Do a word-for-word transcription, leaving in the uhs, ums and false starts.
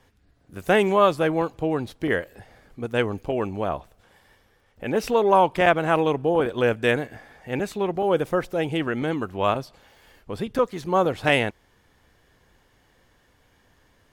The thing was, they weren't poor in spirit, but they were poor in wealth. And this little log cabin had a little boy that lived in it. And this little boy, the first thing he remembered was, was he took his mother's hand